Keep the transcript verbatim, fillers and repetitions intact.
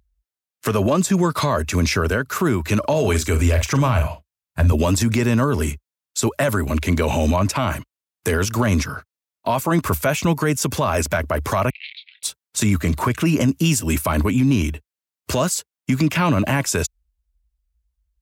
For the ones who work hard to ensure their crew can always go the extra mile, and the ones who get in early so everyone can go home on time, there's Grainger, offering professional-grade supplies backed by product so you can quickly and easily find what you need. Plus, you can count on access.